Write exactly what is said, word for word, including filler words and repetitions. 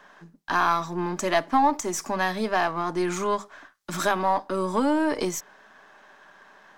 à remonter la pente? Est-ce qu'on arrive à avoir des jours vraiment heureux? Est-ce